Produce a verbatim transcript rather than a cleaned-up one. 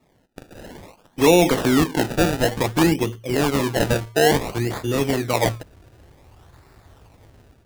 Joogas mitmed põhjad ja pingid leevendavad poolt, mis leevendavad